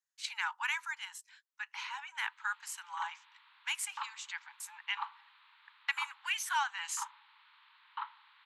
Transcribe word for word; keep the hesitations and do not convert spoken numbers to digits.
you know, whatever it is. But having that purpose in life makes a huge difference. And, and I mean, we saw this